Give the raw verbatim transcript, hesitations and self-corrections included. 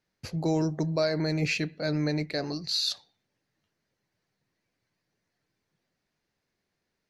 of gold to buy many sheep and many camels.